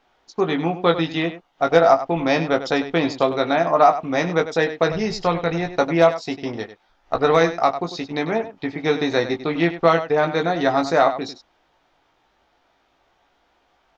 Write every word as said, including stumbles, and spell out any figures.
इसको रिमूव कर दीजिए। अगर आपको मेन वेबसाइट पे इंस्टॉल करना है और आप मेन वेबसाइट पर ही इंस्टॉल करिए तभी आप सीखेंगे, अदरवाइज आपको सीखने में डिफिकल्टीज आएगी। तो ये पार्ट ध्यान देना। यहाँ से आप इस